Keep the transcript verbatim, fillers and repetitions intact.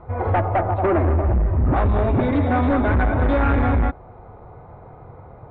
तब तक छोड़ें।